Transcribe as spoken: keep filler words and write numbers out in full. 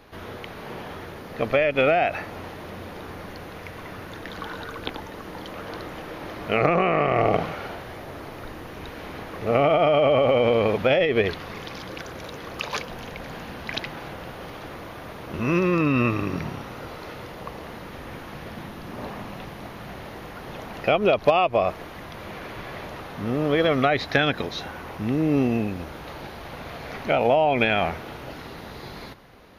compared to that. Oh, oh baby. Mmm. Come to Papa. Mm, look at them nice tentacles. Mmm. Got long now.